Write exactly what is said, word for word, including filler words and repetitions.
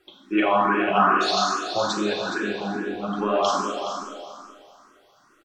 The army is pointing at the